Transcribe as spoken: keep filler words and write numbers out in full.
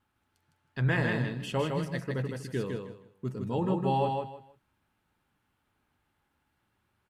A man showing his acrobatic skill with a monoboard